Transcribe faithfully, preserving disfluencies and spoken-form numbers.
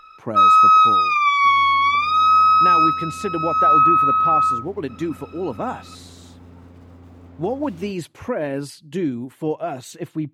Prayers for Paul. Now we've considered what that will do for the pastors. What will it do for all of us? What would these prayers do for us if we